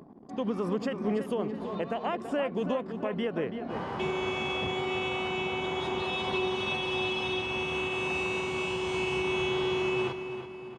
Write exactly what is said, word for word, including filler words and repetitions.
чтобы зазвучать в унисон. Это акция «Гудок Победы».